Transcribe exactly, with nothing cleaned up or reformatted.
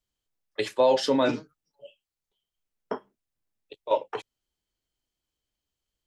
Ich war auch schon mal... Ich war, ich